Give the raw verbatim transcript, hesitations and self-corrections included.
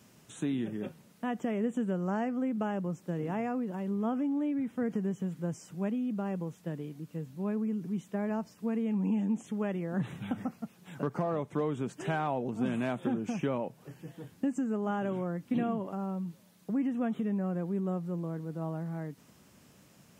See you here. I tell you, this is a lively Bible study. I always, I lovingly refer to this as the sweaty Bible study because, boy, we we start off sweaty and we end sweatier. Ricardo throws his towels in after the show. This is a lot of work. You know, um, we just want you to know that we love the Lord with all our hearts.